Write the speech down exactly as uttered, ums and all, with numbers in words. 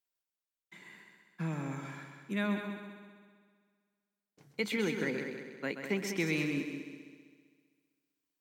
Uh, you know, it's really great. Like, Thanksgiving